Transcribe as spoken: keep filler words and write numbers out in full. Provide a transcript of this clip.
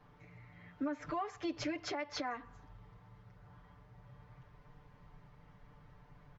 Московский чу-ча-ча.